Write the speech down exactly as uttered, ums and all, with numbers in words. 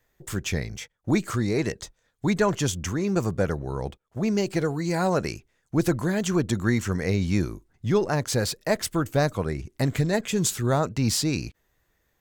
For change. We create it. We don't just dream of a better world, we make it a reality. With a graduate degree from A U, you'll access expert faculty and connections throughout D C